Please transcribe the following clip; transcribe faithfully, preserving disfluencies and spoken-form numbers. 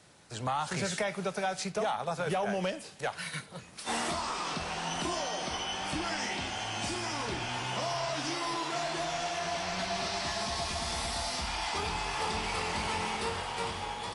Het is magisch. Dus even kijken hoe dat eruit ziet dan? Ja, laten we even Jouw kijken. moment? Ja.